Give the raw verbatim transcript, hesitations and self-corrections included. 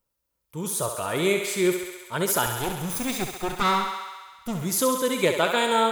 तूं सकाळीं एक शिफ्ट आनी सांजेर दुसरी शिफ्ट करता? तूं विसव तरी घेता काय ना?